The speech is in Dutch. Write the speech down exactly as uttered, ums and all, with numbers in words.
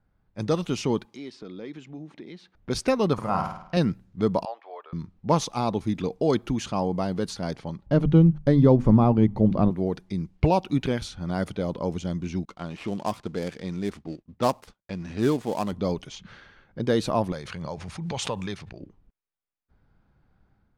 En dat het een soort eerste levensbehoefte is. We stellen de vraag en we beantwoorden hem. Was Adolf Hitler ooit toeschouwer bij een wedstrijd van Everton? En Joop van Maurik komt aan het woord in plat Utrechts. En hij vertelt over zijn bezoek aan John Achterberg in Liverpool. Dat en heel veel anekdotes. En deze aflevering over voetbalstad Liverpool.